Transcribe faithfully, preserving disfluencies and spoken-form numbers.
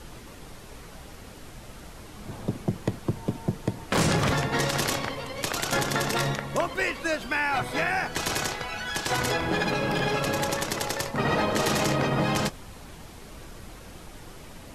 What business, Mouse, yeah?